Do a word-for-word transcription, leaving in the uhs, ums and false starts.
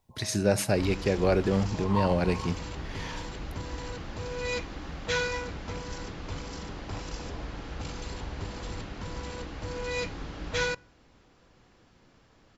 Precisar sair aqui agora, deu, deu meia hora aqui.